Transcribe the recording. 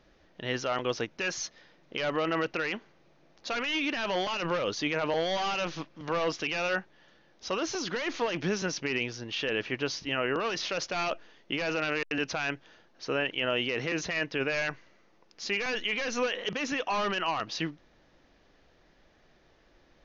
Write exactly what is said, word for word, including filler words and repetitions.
and his arm goes like this. You got row number three. So I mean, you can have a lot of rows. So you can have a lot of rows together. So this is great for like business meetings and shit. If you're just, you know, you're really stressed out, you guys don't have a good time. So then, you know, you get his hand through there. So you guys, you guys are basically arm in arm. So you